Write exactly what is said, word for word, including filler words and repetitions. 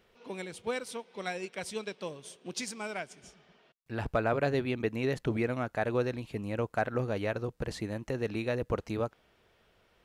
con el esfuerzo, con la dedicación de todos. Muchísimas gracias. Las palabras de bienvenida estuvieron a cargo del ingeniero Carlos Gallardo, presidente de Liga Deportiva